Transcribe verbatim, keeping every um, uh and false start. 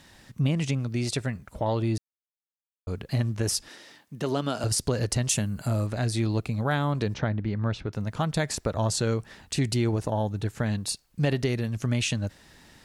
managing these different qualities and this dilemma of split attention of as you're looking around and trying to be immersed within the context, but also to deal with all the different metadata and information that